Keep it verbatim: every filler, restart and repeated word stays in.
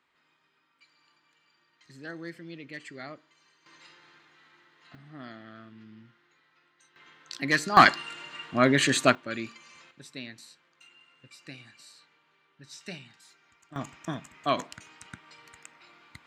Is there a way for me to get you out? Um, I guess not. Well, I guess you're stuck, buddy. Let's dance. Let's dance. Let's dance. Oh, oh, oh.